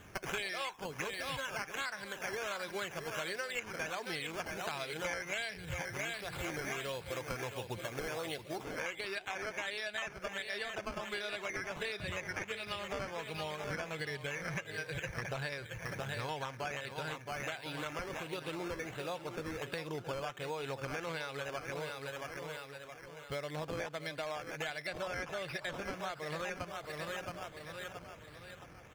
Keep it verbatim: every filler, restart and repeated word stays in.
Sí. Loco, yo tenía la cara, se me cayó de la vergüenza, porque había una viejita al lado mío, yo estaba, había una viejita así me miró, pero que no fue culpa mía, doña Cu. Es que yo había caído en esto, también que yo te pongo un video de cualquier cosita, y aquí tiene no no como tirando gritos. Entonces, entonces, no, van para allá, entonces, y nada más no soy yo, todo el mundo me dice, loco, este, este grupo de basquetbol, y lo que menos se hable de basquetbol, hable de basquetbol, hable de basquetbol. Pero los otros días también estaba, real, es que eso, eso, eso no es más, porque los otros días están más, porque los otros días están más, porque los otros días están más.